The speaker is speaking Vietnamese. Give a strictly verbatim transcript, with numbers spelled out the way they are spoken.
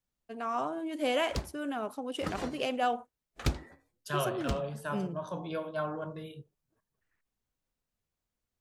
Nó như thế đấy, chứ là không có chuyện nó không thích em đâu. Trời ơi, sao ừ. chúng nó không yêu nhau luôn đi.